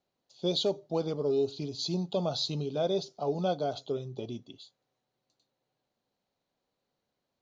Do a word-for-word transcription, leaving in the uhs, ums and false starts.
Ceso puede producir síntomas similares a una gastroenteritis.